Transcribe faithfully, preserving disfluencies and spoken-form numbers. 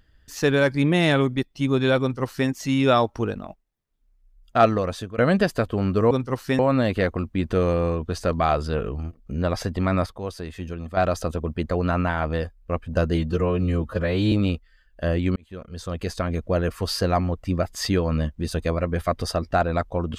Se la Crimea l'obiettivo della controffensiva oppure no? Allora, sicuramente è stato un drone che ha colpito questa base. Nella settimana scorsa, dieci giorni fa, era stata colpita una nave proprio da dei droni ucraini. Eh, io mi, mi sono chiesto anche quale fosse la motivazione, visto che avrebbe fatto saltare l'accordo